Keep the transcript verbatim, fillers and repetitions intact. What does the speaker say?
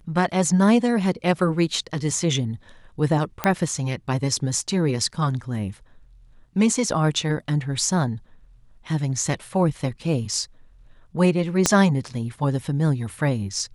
But as neither had ever reached a decision without prefacing it by this mysterious conclave, Missus Archer and her son, having set forth their case, waited resignedly for the familiar phrase.